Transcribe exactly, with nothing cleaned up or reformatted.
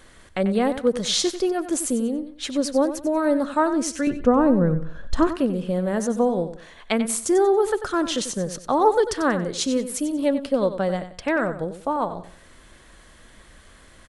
And yet, with a shifting of the scene, she was once more in the Harley Street drawing-room, talking to him as of old, and still with a consciousness all the time that she had seen him killed by that terrible fall.